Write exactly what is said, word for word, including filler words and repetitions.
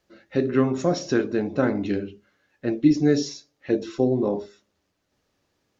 had grown faster than Tanger, and business had fallen off.